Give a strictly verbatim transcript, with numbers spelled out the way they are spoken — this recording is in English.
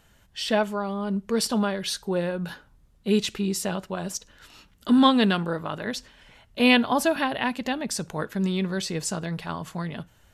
Chevron, Bristol-Myers Squibb, H P, Southwest, among a number of others, and also had academic support from the University of Southern California.